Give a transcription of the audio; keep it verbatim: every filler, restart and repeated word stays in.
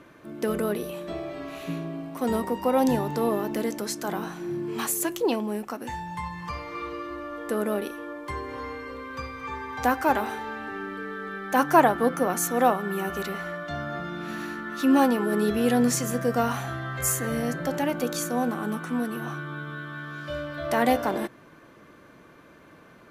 ドロリー、この心に音を当てるとしたら真っ先に思い浮かぶドロリー。だからだから僕は空を見上げる。今にも鈍色の雫がずーっと垂れてきそうなあの雲には誰かの